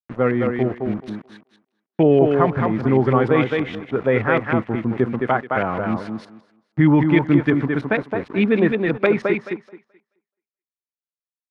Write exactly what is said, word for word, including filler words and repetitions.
very important for companies and organisations that they have people from different backgrounds who will give them different perspectives, even if the basic